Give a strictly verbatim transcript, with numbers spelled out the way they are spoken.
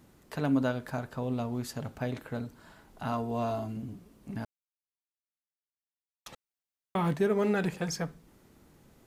کله مو دغه کار کول هغوی سره پیل کړل او ډېره مننه لیکوال صاحب.